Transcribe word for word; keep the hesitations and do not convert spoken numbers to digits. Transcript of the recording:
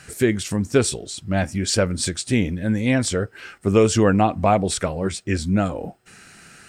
figs from thistles, Matthew seven sixteen, and the answer, for those who are not Bible scholars, is no.